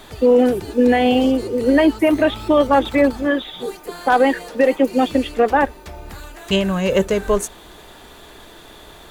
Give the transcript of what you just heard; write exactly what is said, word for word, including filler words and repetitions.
nem, nem sempre as pessoas às vezes sabem receber aquilo que nós temos para dar. É, não é? Até pode